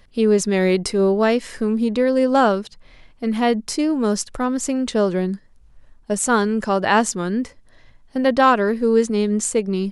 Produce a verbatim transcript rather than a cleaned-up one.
He was married to a wife whom he dearly loved, and had two most promising children, a son called Asmund, and a daughter who was named Signy.